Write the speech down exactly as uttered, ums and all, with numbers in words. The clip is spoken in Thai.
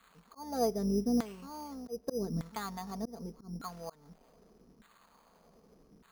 ก็เลยตอนนี้ก็เลยต้องไปตรวจเหมือนกันนะคะเนื่องจากมีความกังวล